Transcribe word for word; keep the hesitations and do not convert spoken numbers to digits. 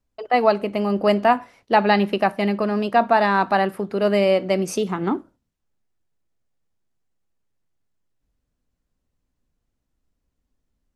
cuenta, igual que tengo en cuenta la planificación económica para, para el futuro de, de mis hijas, ¿no?